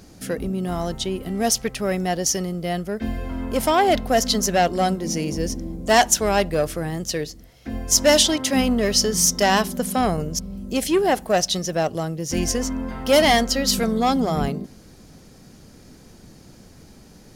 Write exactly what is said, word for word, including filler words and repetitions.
for immunology and respiratory medicine in Denver. If I had questions about lung diseases, that's where I'd go for answers. Specially trained nurses staff the phones. If you have questions about lung diseases, get answers from LungLine.